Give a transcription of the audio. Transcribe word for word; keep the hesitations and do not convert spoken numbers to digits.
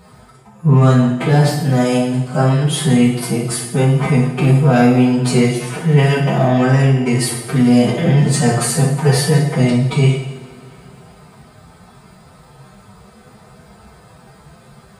one plus nine comes with six point five five inches flat AMOLED display and success pressure twenty.